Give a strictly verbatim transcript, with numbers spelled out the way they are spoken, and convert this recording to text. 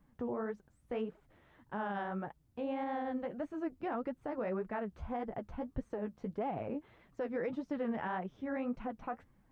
doors safe. Um, and this is a you know good segue. We've got a TED a TED episode today. So if you're interested in uh, hearing TED Talks